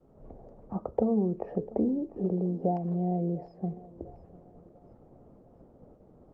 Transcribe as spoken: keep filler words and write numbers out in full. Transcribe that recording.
А кто лучше, ты или я, не Алиса?